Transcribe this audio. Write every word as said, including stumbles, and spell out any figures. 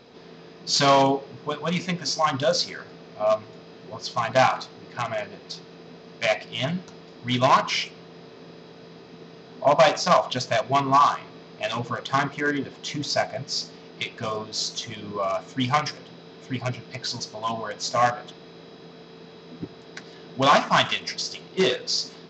So what, what do you think this line does here? Um, let's find out. We commented it back in, relaunch, all by itself, just that one line. And over a time period of two seconds, it goes to uh, three hundred, three hundred pixels below where it started. What I find interesting is